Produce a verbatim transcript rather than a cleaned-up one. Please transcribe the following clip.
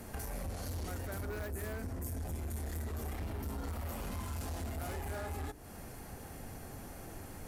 My family right there.